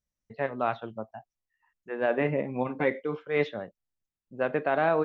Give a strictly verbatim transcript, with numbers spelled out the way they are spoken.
এটাই হলো আসল কথা। যে যাদের মনটা একটু ফ্রেশ হয়। যাতে তারা ওই